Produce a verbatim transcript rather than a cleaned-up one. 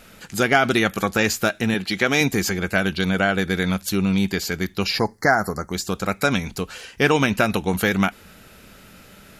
Zagabria protesta energicamente, il segretario generale delle Nazioni Unite si è detto scioccato da questo trattamento e Roma intanto conferma